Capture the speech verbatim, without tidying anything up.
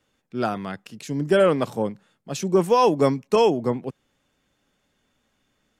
למה? כי כשהוא מתגלה לו נכון, משהו גבוה הוא גם טוב, הוא גם...